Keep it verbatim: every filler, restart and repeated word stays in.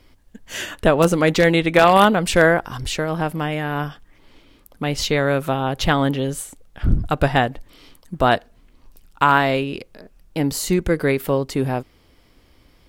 that wasn't my journey to go on. I'm sure, I'm sure I'll have my, uh, my share of, uh, challenges up ahead, but I am super grateful to have